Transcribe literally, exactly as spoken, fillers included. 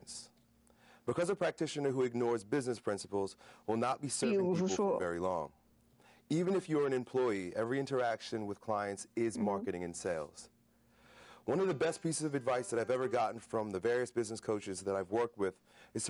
Because a practitioner who ignores business principles will not be serving people for very long. Even if you're an employee, every interaction with clients is marketing and sales. One of the best pieces of advice that I've ever gotten from the various business coaches that I've worked with is to